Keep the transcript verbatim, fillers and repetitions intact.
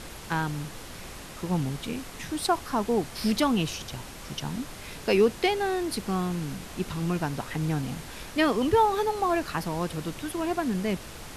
음, 그건 뭐지? 추석하고 구정에 쉬죠. 구정. 그러니까 요때는 지금 이 박물관도 안 여네요. 그냥 은평 한옥마을에 가서 저도 투숙을 해봤는데